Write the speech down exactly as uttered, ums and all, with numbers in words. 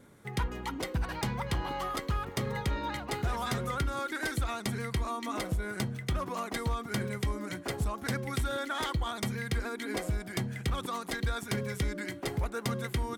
Now I don't know this until come and say nobody want believe for me. Some people say nah, I can't see the city. Not until they see the city. What a beautiful